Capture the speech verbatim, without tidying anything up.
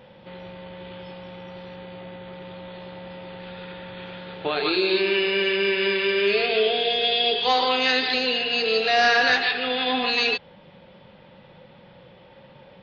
وإن